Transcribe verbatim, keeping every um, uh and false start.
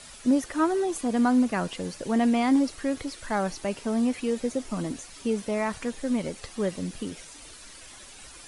It is commonly said among the gauchos that when a man has proved his prowess by killing a few of his opponents, he is thereafter permitted to live in peace.